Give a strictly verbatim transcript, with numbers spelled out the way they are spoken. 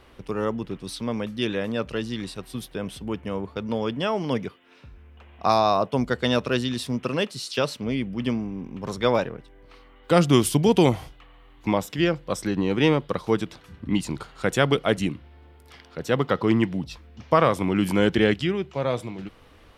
которые работают в эс эм эм-отделе, они отразились отсутствием субботнего выходного дня у многих. А о том, как они отразились в интернете, сейчас мы будем разговаривать. Каждую субботу в Москве в последнее время проходит митинг. Хотя бы один. Хотя бы какой-нибудь. По-разному люди на это реагируют, по-разному.